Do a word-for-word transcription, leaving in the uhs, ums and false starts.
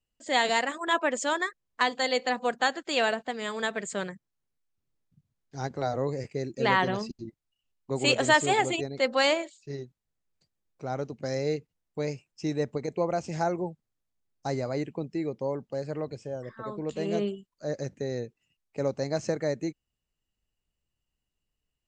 O sea, agarras una persona, al teletransportarte te llevarás también a una persona. Ah, claro, es que él, él lo tiene Claro. así. Goku Sí, lo o tiene sea, así, si es Goku lo así, tiene. te puedes. Sí, claro, tú puedes, pues, si después que tú abraces algo, allá va a ir contigo, todo puede ser lo que sea. Después Ah, que tú lo ok. tengas, eh, este, que lo tengas cerca de ti,